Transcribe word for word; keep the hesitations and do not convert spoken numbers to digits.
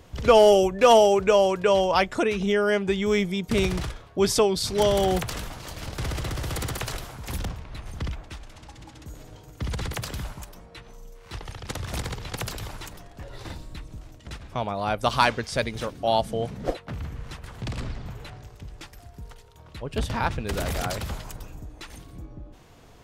No, no, no, no. I couldn't hear him. The U A V ping was so slow. Oh my life. The hybrid settings are awful. What just happened to that guy?